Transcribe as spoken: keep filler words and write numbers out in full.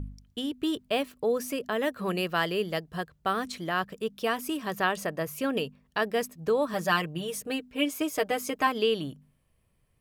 E P F O से अलग होने वाले लगभग पाँच लाख इक्यासी हज़ार सदस्यों ने अगस्त दो हज़ार बीस में फिर से सदस्यता ले ली।